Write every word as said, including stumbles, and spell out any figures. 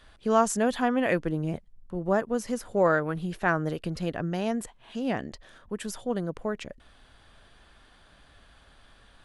He lost no time in opening it, but what was his horror when he found that it contained a man's hand, which was holding a portrait.